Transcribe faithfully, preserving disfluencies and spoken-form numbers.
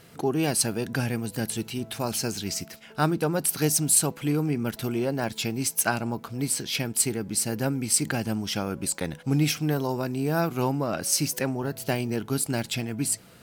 კური ასევე გარემოს დაცვითი თვალსაზრისით. ამიტომაც დღეს მსოფლიო მიმართულია ნარჩენის წარმოქმნის შემცირებისა და მისი გადამუშავებისკენ. მნიშვნელოვანია, რომ სისტემურად დაინერგოს ნარჩენების